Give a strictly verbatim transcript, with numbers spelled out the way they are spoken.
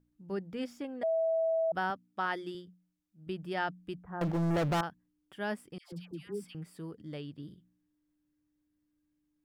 ꯕꯨꯗꯙꯤꯁꯠꯁꯤꯡꯅ ꯂꯤꯡꯈꯠꯄ ꯄꯥꯂꯤ ꯕꯤꯗ꯭ꯌꯥꯄꯤꯊꯒꯨꯝꯂꯕ ꯇ꯭ꯔꯁꯠ ꯏꯟꯁꯇꯤꯇ꯭ꯌꯨꯠꯁꯤꯡꯁꯨ ꯂꯩꯔꯤ꯫